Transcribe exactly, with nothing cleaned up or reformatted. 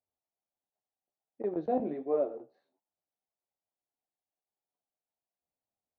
It was only words.